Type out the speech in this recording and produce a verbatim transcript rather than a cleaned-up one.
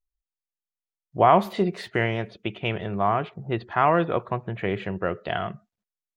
Whilst his experience became enlarged, his powers of concentration broke down.